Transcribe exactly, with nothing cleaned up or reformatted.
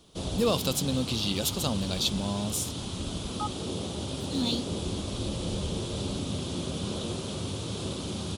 ではふたつめの記事、安子さんお願いします。はい。